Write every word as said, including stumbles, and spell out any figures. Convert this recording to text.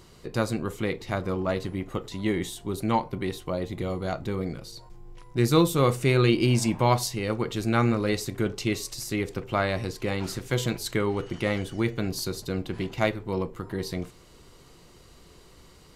that doesn't reflect how they'll later be put to use was not the best way to go about doing this. There's also a fairly easy boss here, which is nonetheless a good test to see if the player has gained sufficient skill with the game's weapons system to be capable of progressing.